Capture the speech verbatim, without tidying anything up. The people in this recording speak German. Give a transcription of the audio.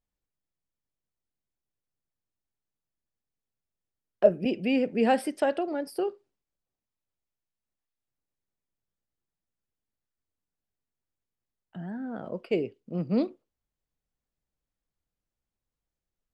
Äh, wie, wie, wie heißt die Zeitung, meinst du? Ah, okay. Mhm.